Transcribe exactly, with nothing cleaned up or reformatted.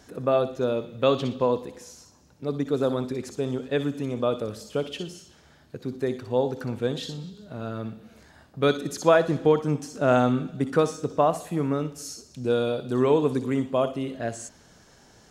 about uh, Belgian politics. Not because I want to explain you everything about our structures, that would take all the convention, um, but it's quite important um, because the past few months, the, the role of the Green Party has